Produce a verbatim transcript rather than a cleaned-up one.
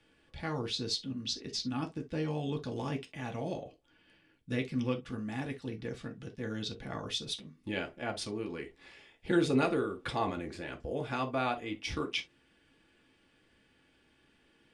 power systems, it's not that they all look alike at all. They can look dramatically different, but there is a power system. Yeah, absolutely. Here's another common example. How about a church?